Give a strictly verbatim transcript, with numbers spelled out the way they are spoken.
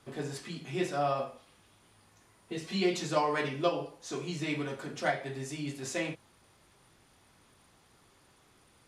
because his P, his uh his pH is already low, so he's able to contract the disease the same.